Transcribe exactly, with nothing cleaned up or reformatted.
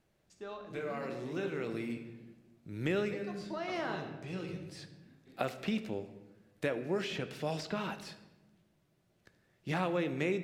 Still, there are literally millions, billions of people that worship false gods. Yahweh made